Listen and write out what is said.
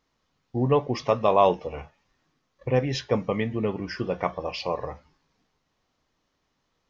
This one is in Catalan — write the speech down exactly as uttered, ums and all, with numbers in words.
L'un al costat de l'altre, previ escampament d'una gruixuda capa de sorra.